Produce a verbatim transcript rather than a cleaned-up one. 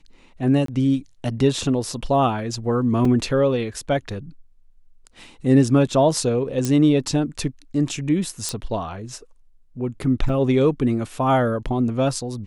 and that the additional supplies were momentarily expected, inasmuch also as any attempt to introduce the supplies would compel the opening of fire upon the vessels